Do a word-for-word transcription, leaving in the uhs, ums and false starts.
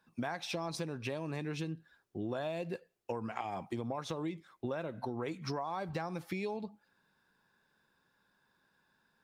Max Johnson or Jalen Henderson led, or uh, you know, Marcel Reed led a great drive down the field.